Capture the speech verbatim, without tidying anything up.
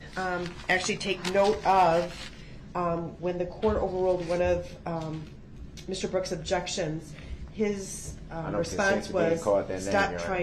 Um, actually take note of um, when the court overruled one of um, Mister Brooks' objections, his uh, response was, stop trying